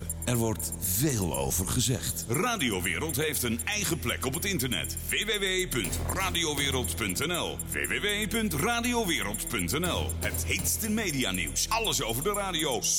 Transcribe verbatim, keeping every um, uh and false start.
Er wordt veel over gezegd. Radiowereld heeft een eigen plek op het internet. w w w punt radiowereld punt n l w w w punt radiowereld punt n l Het heetste medianieuws. Alles over de radio.